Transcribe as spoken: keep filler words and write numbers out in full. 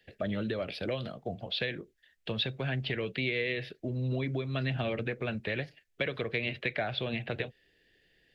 Español de Barcelona, con Joselu. Entonces, pues Ancelotti es un muy buen manejador de planteles, pero creo que en este caso, en esta temporada,